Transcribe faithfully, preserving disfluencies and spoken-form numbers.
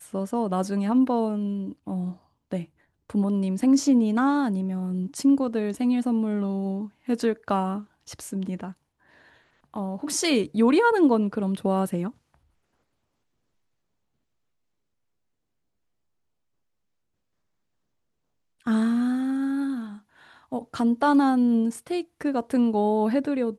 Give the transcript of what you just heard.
있어서 나중에 한번, 어, 네. 부모님 생신이나 아니면 친구들 생일 선물로 해줄까 싶습니다. 어, 혹시 요리하는 건 그럼 좋아하세요? 아, 어, 간단한 스테이크 같은 거 해드려도